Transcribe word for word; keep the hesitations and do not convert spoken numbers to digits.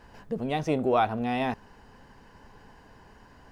เดี๋ยวมึงแย่งซีนกูอ่ะทำไงอ่ะ